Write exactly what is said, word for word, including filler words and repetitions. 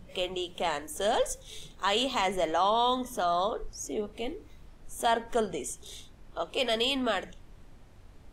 candy cancels. I has a long sound, so you can circle this. Okay, ನಾನು ಏನು ಮಾಡ್ತೀನಿ